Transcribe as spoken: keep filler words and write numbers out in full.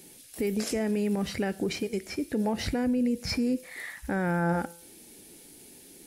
তো এদিকে আমি মশলা কষিয়ে নিচ্ছি। তো মশলা আমি নিচ্ছি